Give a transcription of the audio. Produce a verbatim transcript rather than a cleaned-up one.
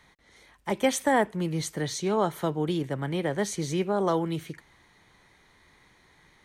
Aquesta administració afavorí de manera decisiva la unificació